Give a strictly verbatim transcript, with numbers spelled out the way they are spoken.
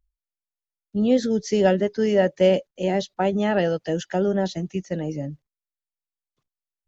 Inoiz gutxi galdetu didate ea espainiar edota euskalduna sentitzen naizen.